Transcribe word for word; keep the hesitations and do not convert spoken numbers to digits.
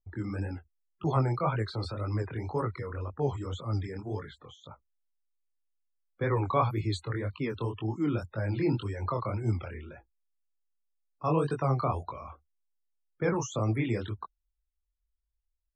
tuhatkahdeksansadan metrin korkeudella Pohjois-Andien vuoristossa. Perun kahvihistoria kietoutuu yllättäen lintujen kakan ympärille. Aloitetaan kaukaa. Perussa on viljelty